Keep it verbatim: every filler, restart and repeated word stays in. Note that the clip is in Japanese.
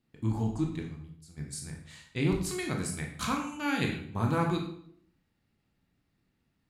動くっていうのがみっつめですね。よっつめがですね、考える、学ぶ。